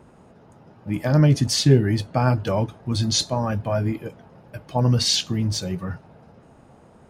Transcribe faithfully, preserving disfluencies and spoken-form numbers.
The animated series "Bad Dog" was inspired by the eponymous screensaver.